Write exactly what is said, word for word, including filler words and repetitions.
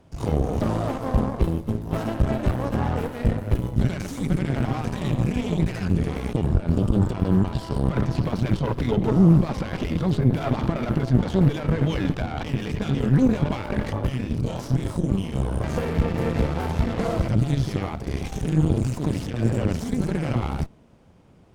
Comprando punta de mazo. Participas en el sorteo por un pasaje y dos entradas para la presentación de La Revuelta en el estadio Luna Park el dos de junio. También llévate el nuevo disco original de la versión Vergarabat.